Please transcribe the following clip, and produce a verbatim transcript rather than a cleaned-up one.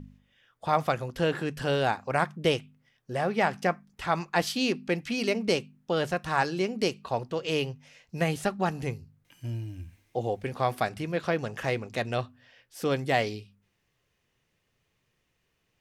ความฝันของเธอคือเธออ่ะรักเด็กแล้วอยากจะทำอาชีพเป็นพี่เลี้ยงเด็กเปิดสถานเลี้ยงเด็กของตัวเองในสักวันหนึ่งโอ้โหเป็นความฝันที่ไม่ค่อยเหมือนใครเหมือนกันเนาะส่วนใหญ่